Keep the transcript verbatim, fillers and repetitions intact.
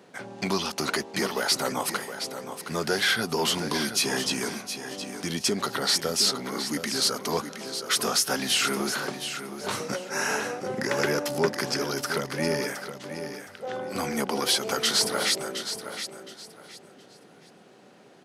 была только первой остановкой. Но дальше я должен был идти один. Перед тем, как расстаться, мы выпили за то, что остались живых. Говорят, водка делает храбрее. Но мне было все так же страшно.